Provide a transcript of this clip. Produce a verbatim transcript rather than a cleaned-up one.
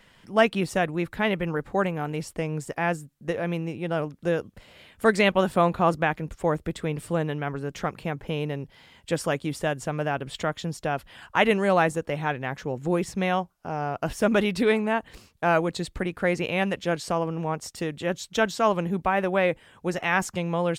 Like you said, we've kind of been reporting on these things as, the, I mean, the, you know, the, for example, the phone calls back and forth between Flynn and members of the Trump campaign, and just like you said, some of that obstruction stuff. I didn't realize that they had an actual voicemail uh, of somebody doing that, uh, which is pretty crazy, and that Judge Sullivan wants to, Judge, Judge Sullivan, who, by the way, was asking Mueller's